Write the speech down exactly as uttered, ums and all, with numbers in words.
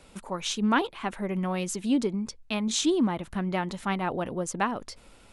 Of course, she might have heard a noise if you didn't, and she might have come down to find out what it was about.